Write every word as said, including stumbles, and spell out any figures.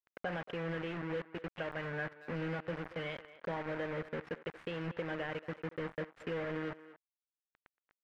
ma che uno dei due si ritrova in una, in una posizione scomoda, nel senso che sente magari queste sensazioni